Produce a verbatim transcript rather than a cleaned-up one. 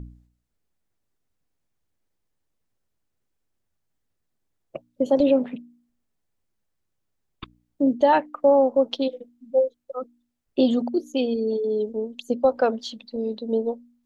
C'est ça les gens plus. D'accord, ok. Bon, et du coup, c'est c'est quoi comme type de, de maison?